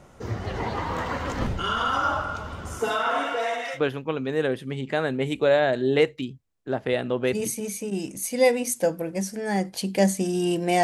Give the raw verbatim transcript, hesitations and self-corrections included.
Versión colombiana y la versión mexicana. En México era Leti, la fea, no Sí, Betty. sí, sí, sí la he visto porque es una chica así media